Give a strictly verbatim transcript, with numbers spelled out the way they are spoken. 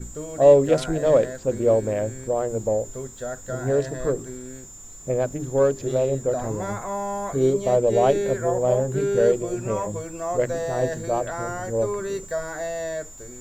"Oh, yes, we know it," said the old man, drawing the bolt, "and here is the proof." And at these words he led in D'Artagnan, who, by the light of the lantern he carried in his hand, recognized his obstinate vigilance.